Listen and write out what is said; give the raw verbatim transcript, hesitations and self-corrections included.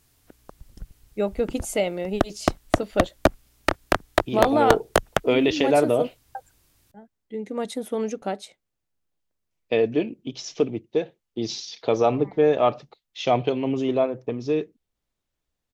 Yok yok, hiç sevmiyor. Hiç. Sıfır. İyi ama Valla o öyle dünkü şeyler maçın de sonucu var. dünkü maçın sonucu kaç? E, dün iki sıfır bitti. Biz kazandık ve artık şampiyonluğumuzu ilan etmemizi